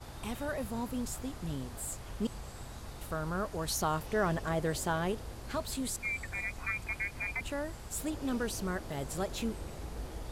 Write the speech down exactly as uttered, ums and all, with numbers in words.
Ever-evolving sleep needs. Firmer or softer on either side helps you. Sleep Number smart beds let you